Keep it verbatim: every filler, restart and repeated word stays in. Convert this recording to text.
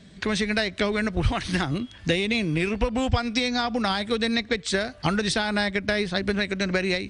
එකම සෙකන්ඩ් එකව ගන්න පුළුවන් නම් දැන් නිර්පභූ පන්තියෙන් ආපු නායකයෝ දෙන්නෙක් වෙච්ච අනුර දිසානායකටයි සයිපන් එකටයි බැරියයි